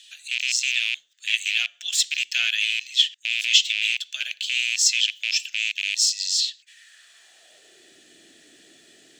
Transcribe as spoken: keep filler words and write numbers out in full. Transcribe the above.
eles irão, é, irá possibilitar a eles um investimento para que seja construído esses